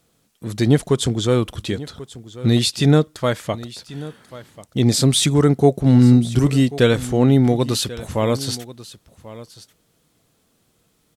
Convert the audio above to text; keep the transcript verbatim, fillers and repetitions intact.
в деня, в който съм го извадил от кутията. Наистина, това е факт. И не съм сигурен колко други телефони могат да се похвалят с